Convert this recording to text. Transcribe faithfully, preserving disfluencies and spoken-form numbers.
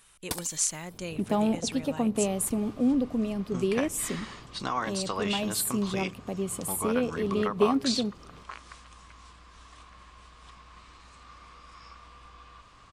Então, o que, que acontece? Um, um documento okay. desse, so é, por mais singelo que pareça we'll ser, ele dentro de um